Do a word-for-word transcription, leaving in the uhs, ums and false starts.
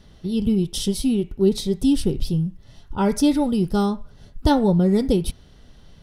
益率持续维持低水平，而接种率高，但我们仍得